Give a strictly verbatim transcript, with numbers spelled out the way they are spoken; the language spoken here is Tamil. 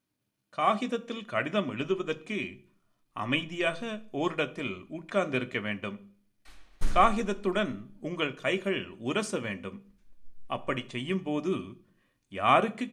காகிதத்தில் கடிதம் எழுதுவதற்கு அமைதியாக ஓரிடத்தில் உட்கார்ந்திருக்க வேண்டும். காகிதத்துடன் உங்கள் கைகள் உரச வேண்டும். அப்படி செய்யும் போது யாருக்கு